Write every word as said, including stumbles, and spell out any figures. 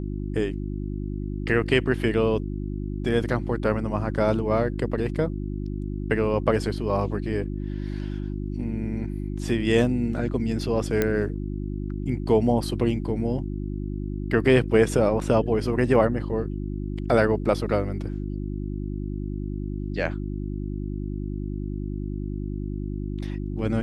Eh, Creo que prefiero teletransportarme nomás a cada lugar que aparezca, pero aparecer sudado porque mm, si bien al comienzo va a ser incómodo, súper incómodo, creo que después se va, se va a poder sobrellevar mejor a largo plazo realmente. Ya. Bueno,